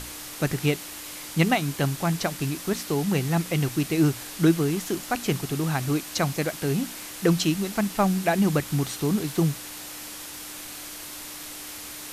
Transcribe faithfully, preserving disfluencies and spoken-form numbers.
và thực hiện, nhấn mạnh tầm quan trọng của nghị quyết số mười lăm en quy tê u đối với sự phát triển của thủ đô Hà Nội trong giai đoạn tới. Đồng chí Nguyễn Văn Phong đã nêu bật một số nội dung